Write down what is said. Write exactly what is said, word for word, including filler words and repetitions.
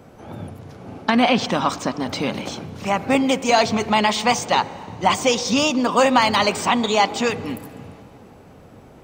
Eine echte Hochzeit natürlich. Verbündet ihr euch mit meiner Schwester, lasse ich jeden Römer in Alexandria töten.